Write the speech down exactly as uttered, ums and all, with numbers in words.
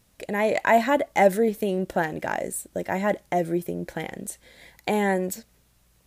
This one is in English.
And I, I had everything planned, guys. Like, I had everything planned. And